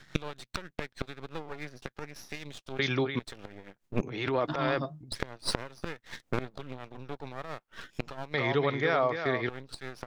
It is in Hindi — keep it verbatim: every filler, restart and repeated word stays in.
लॉजिकल टेक्स्ट होती थी, मतलब वही लगता है कि सेम स्टोरी लोरी में चल रही है। हीरो आता है शहर से, गुंडों को मारा, गांव में हीरो बन गया, और फिर हीरोइन से